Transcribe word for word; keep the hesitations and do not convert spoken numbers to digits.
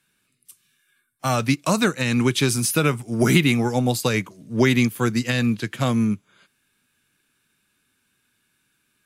Uh, the other end, which is instead of waiting, we're almost like waiting for the end to come